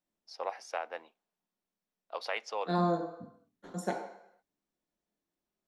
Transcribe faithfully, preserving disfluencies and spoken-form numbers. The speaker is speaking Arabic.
صلاح السعدني أو سعيد صالح. اه. ص-